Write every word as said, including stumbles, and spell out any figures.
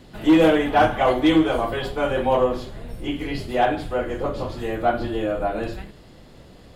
I de veritat gaudiu de la festa de moros i cristians perquè tots els lleidatans i lleidatanes